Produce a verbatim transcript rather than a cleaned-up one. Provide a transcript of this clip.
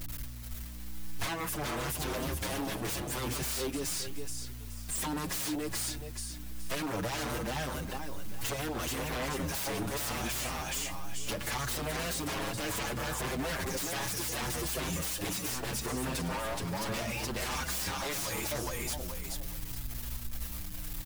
Powerful afterlife band that was in Vegas, Vegas, Phoenix, Phoenix, and Rhode Island, Rhode Island. Jam like you're all in the same garage. Get Cox and Ass and all by five for America's fastest, fastest, fastest species. That's coming tomorrow, tomorrow, today, today. Cox, always, always, always.